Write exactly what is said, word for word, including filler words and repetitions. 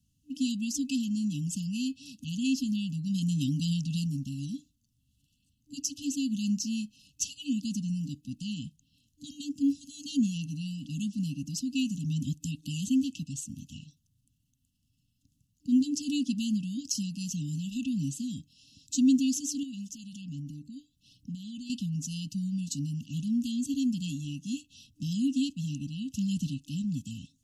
기업을 소개하는 영상의 나레이션을 녹음하는 영광을 누렸는데요. 꽃집해서 그런지 책을 읽어드리는 것보다 꽃만큼 훈훈한 이야기를 여러분에게도 소개해드리면 어떨까 생각해봤습니다. 공동체를 기반으로 지역의 자원을 활용해서 주민들 스스로 일자리를 만들고 마을의 경제에 도움을 주는 아름다운 사람들의 이야기, 마을기업 이야기를 들려드릴까 합니다.